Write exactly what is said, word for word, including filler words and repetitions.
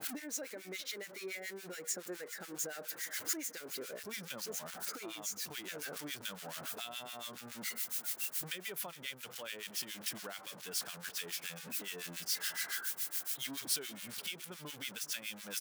there's like a mission at the end, like something that comes up. Please don't do it. Please no Just, more. Please. Um, please, no, no. please no more. Um, maybe a fun game to play to, to wrap up this conversation is you so you keep the movie the same as